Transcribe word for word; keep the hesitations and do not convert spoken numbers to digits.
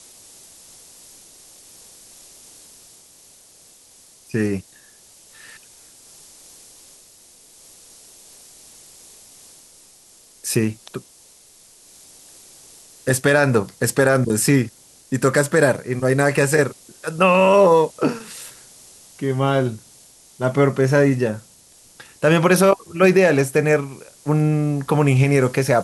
Sí, sí. Tú- Esperando, esperando, sí. Y toca esperar y no hay nada que hacer. No, qué mal. La peor pesadilla. También por eso lo ideal es tener un, como un ingeniero que sea